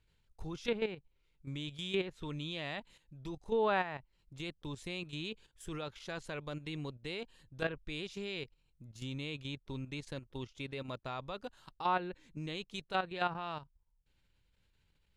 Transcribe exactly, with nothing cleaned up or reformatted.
खुश हे? मिगी एह् सुनियै दुख होआ ऐ जे तुसें गी सुरक्षा सरबंधी मुद्दे दरपेश हे जि'नें गी तुं'दी संतुश्टी दे मताबक हल नेईं कीता गेआ हा।